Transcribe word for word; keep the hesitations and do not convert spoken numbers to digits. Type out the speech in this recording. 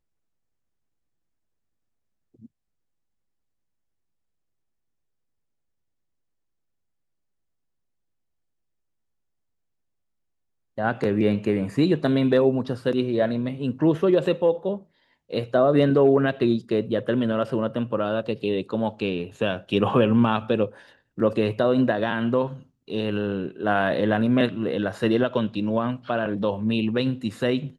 Ya, qué bien, qué bien. Sí, yo también veo muchas series y animes. Incluso yo hace poco estaba viendo una que, que ya terminó la segunda temporada, que quedé como que, o sea, quiero ver más, pero lo que he estado indagando, el, la, el anime, la serie la continúan para el dos mil veintiséis.